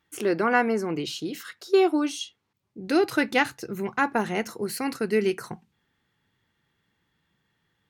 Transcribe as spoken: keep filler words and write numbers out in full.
place-le dans la maison des chiffres qui est rouge. D'autres cartes vont apparaître au centre de l'écran.